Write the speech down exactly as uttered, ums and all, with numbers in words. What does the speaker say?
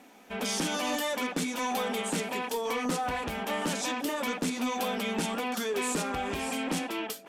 I should never be the one you're taking for a ride, and I should never be the one you wanna criticize.